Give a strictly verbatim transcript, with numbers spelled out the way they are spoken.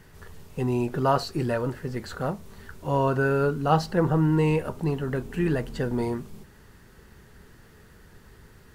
यानी class eleven physics का। और लास्ट टाइम हमने अपने इंट्रोडक्टरी लेक्चर में